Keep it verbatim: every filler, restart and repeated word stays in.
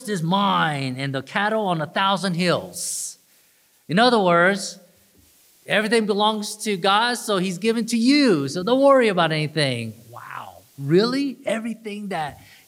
is mine and the cattle on a thousand hills. In other words, everything belongs to God, so he's given to you. So don't worry about anything. Wow, really? Everything that